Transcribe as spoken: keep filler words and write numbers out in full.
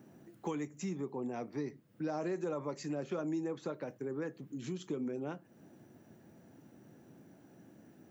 collective qu'on avait. L'arrêt de la vaccination en mille neuf cent quatre-vingts jusqu'à maintenant,